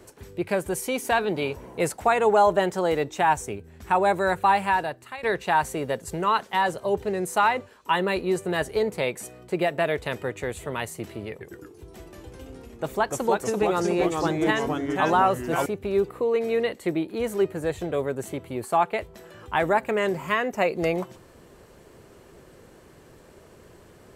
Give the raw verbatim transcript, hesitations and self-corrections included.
because the C seventy is quite a well-ventilated chassis. However, if I had a tighter chassis that's not as open inside, I might use them as intakes to get better temperatures for my C P U. The flexible, the flexible tubing on the H one ten allows the C P U cooling unit to be easily positioned over the C P U socket. I recommend hand tightening